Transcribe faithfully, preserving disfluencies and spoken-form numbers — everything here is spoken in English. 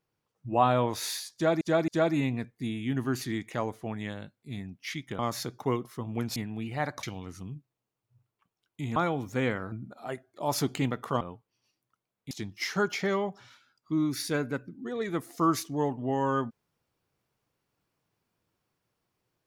While study, study, studying at the University of California in Chico, a quote from Winston, we had a journalism. While there, I also came across Winston Churchill, who said that really the First World War